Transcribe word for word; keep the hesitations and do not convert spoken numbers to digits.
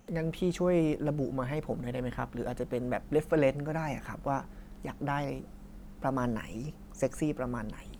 งั้นพี่ช่วยระบุมาให้ผมหน่อยได้ไหมครับหรืออาจจะเป็นแบบ reference ก็ได้ครับว่าอยากได้ประมาณไหนเซ็กซี่ประมาณไหน